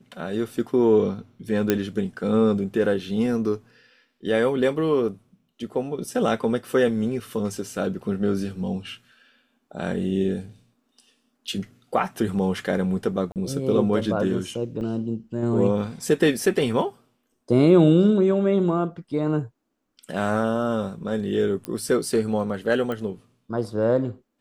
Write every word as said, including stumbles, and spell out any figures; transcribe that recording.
Aí eu fico vendo eles brincando, interagindo. E aí eu lembro de como, sei lá, como é que foi a minha infância, sabe, com os meus irmãos. Aí tinha quatro irmãos, cara, é muita bagunça, pelo amor Eita, de Deus. bagunça grande então, hein? Pô, Você teve, você tem irmão? Tenho um e uma irmã pequena, Ah, maneiro. O seu, seu irmão é mais velho ou mais novo? mais velho.